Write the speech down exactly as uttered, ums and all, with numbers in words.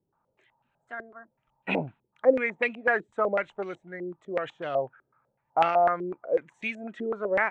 Start over. Anyways, thank you guys so much for listening to our show. Um, season two is a wrap.